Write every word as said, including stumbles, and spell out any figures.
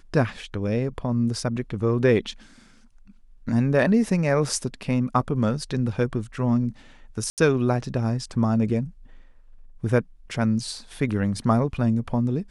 dashed away upon the subject of old age, and anything else that came uppermost in the hope of drawing the soul-lighted eyes to mine again, with that transfiguring smile playing upon the lips.